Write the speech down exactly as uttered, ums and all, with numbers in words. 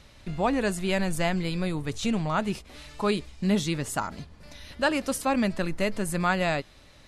Bolje razvijene zemlje imaju većinu mladih koji ne žive sami. Da li je to stvar mentaliteta zemalja